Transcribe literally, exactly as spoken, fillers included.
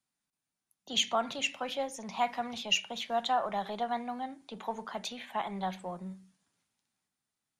Die Sponti-Sprüche sind herkömmliche Sprichwörter oder Redewendungen, die provokativ verändert wurden.